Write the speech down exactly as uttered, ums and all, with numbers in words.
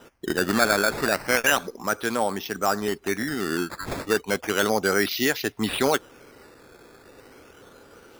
Il a du mal à lâcher l'affaire. Bon, maintenant, Michel Barnier est élu. Euh, je souhaite naturellement de réussir cette mission.